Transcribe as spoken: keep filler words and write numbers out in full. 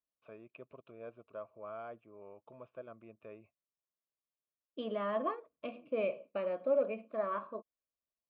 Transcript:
ahí? ¿Qué oportunidades de trabajo hay o cómo está el ambiente ahí? Y la verdad es que para todo lo que es trabajo